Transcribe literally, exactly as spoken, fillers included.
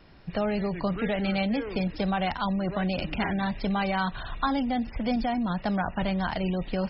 တော်ရီကိုကွန်ပျူတာအနေနဲ့နှစ်စဉ်ကျင်းပတဲ့အောင်မေပေါ်နေ့အခမ်းအနားကျင်းပရာအာလင်တန်စစ်တင်ချိုင်းမှာသမ္မတဘိုင်ဒန်ကအဲဒီလိုပြော